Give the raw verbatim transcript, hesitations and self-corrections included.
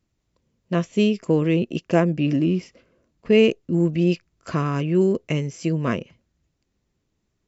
Nasi Goreng Ikan Bilis Kueh Ubi Kayu and Siew Mai